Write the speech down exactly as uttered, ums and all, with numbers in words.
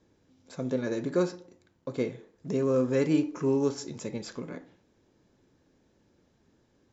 something like that because okay they were very close in secondary school right